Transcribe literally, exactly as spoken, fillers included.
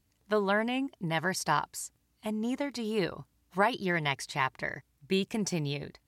The learning never stops, and neither do you. Write your next chapter. Be continued